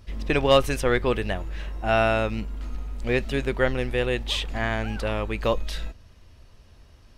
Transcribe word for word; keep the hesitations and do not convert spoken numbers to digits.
It's been a while since I recorded now. Um, we went through the Gremlin village and uh, we got